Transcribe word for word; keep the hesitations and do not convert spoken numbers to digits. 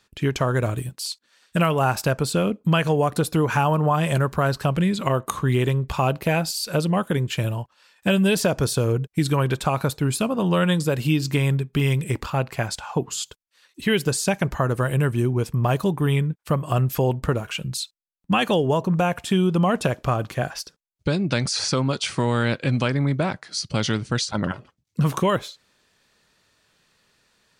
to your target audience. In our last episode, Michael walked us through how and why enterprise companies are creating podcasts as a marketing channel. And in this episode, he's going to talk us through some of the learnings that he's gained being a podcast host. Here's the second part of our interview with Michael Green from Unfold Productions. Michael, welcome back to the Martech podcast. Ben, thanks so much for inviting me back. It's a pleasure the first time around. Of course.